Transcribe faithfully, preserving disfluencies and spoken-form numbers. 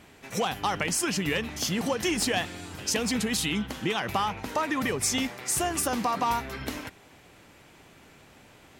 换二百四十元提货地券，详情垂询零二八八六六七三三八八。